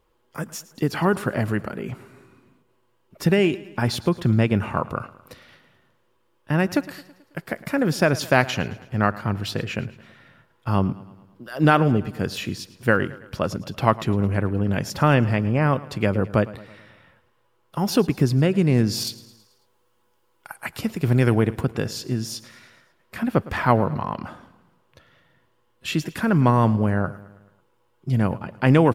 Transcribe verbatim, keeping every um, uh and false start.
It's, it's hard for everybody. Today, I spoke to Megan Harper, and I took a, kind of a satisfaction in our conversation. Um, not only because she's very pleasant to talk to and we had a really nice time hanging out together, but also because Megan is, I can't think of any other way to put this, is kind of a power mom. She's the kind of mom where, you know, I, I know her